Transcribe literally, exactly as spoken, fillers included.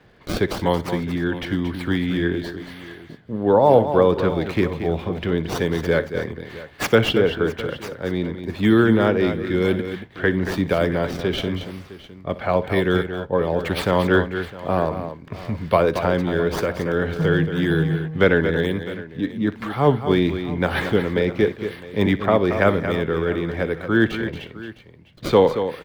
six months, a year, two, three years, we're all relatively capable of doing the same exact thing, especially at hurt checks. I mean, if you're not a good pregnancy diagnostician, a palpator, or an ultrasounder, um, by the time you're a second or a third year veterinarian, you're probably not going to make it, and you probably haven't made it already and had a career change. So